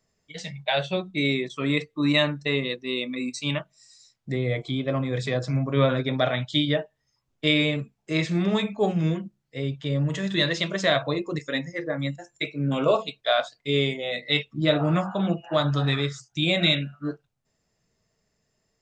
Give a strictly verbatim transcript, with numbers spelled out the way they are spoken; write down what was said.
Y es en mi caso, que soy estudiante de medicina de aquí de la Universidad Simón Bolívar aquí en Barranquilla, eh, es muy común eh, que muchos estudiantes siempre se apoyen con diferentes herramientas tecnológicas eh, eh, y algunos como cuando debes tienen